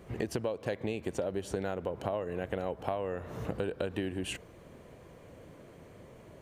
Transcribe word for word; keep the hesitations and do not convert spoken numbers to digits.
It's about technique. It's obviously not about power. You're not going to outpower a, a dude who's